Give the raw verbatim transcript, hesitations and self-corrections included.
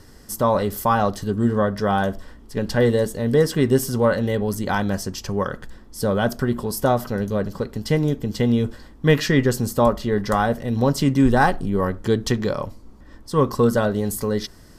install a file to the root of our drive. It's going to tell you this, and basically this is what enables the iMessage to work. So that's pretty cool stuff. I'm going to go ahead and click continue, continue. Make sure you just install it to your drive, and once you do that, you are good to go. So we'll close out of the installation.